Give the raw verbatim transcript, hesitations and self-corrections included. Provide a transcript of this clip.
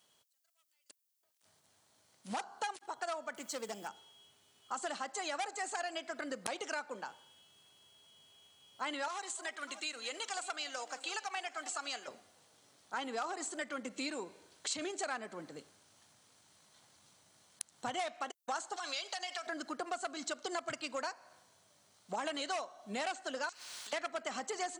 మొత్తం పక్కదవ పట్టించే విధంగా, అసలు హత్య ఎవరు చేశారనేటటువంటి బయటకు రాకుండా ఆయన వ్యవహరిస్తున్నటువంటి తీరు, ఎన్నికల సమయంలో ఒక కీలకమైనటువంటి సమయంలో ఆయన వ్యవహరిస్తున్నటువంటి తీరు క్షమించరానటువంటిది. పదే పదే వాస్తవం ఏంటనేటటువంటి కుటుంబ సభ్యులు చెప్తున్నప్పటికీ కూడా వాళ్ళని ఏదో నేరస్తులుగా లేకపోతే హత్య చేసిన